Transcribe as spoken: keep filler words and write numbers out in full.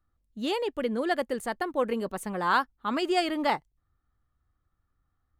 ஏன் இப்படி நூலகத்தில் சத்தம் போடுறீங்க பசங்களா, அமைதியா இருங்க.